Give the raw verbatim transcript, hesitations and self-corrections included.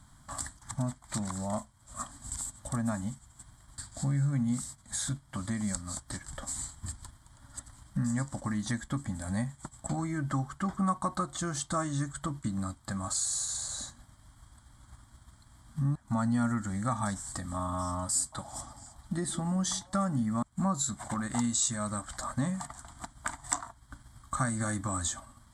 あとはこれ何？こういう風にスッと出るようになってると。うん、やっぱこれイジェクトピンだね。こういう独特な形をしたイジェクトピンになってます。マニュアル類が入ってますと。で、その下には、まずこれ エーシー アダプターね。海外バージョン。